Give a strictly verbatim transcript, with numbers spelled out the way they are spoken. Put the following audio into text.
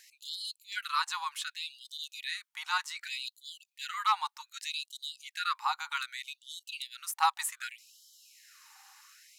ಗಾಯಕ್ವಾಡ್ ರಾಜವಂಶದ ಮೊದಲ ದೊರೆ ಪಿಲಾಜಿ ಗಾಯಕ್ವಾಡ್ ಬರೋಡಾ ಮತ್ತು ಗುಜರಾತಿನ ಇತರ ಭಾಗಗಳ ಮೇಲೆ ನಿಯಂತ್ರಣವನ್ನು ಸ್ಥಾಪಿಸಿದರು.